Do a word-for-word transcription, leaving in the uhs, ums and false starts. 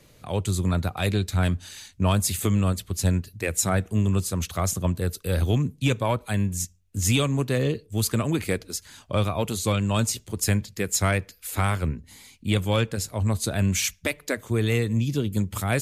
Auto, sogenannte Idle Time, neunzig, fünfundneunzig Prozent der Zeit ungenutzt am Straßenraum der, äh, herum. Ihr baut ein Sion-Modell, wo es genau umgekehrt ist. Eure Autos sollen neunzig Prozent der Zeit fahren. Ihr wollt das auch noch zu einem spektakulär niedrigen Preis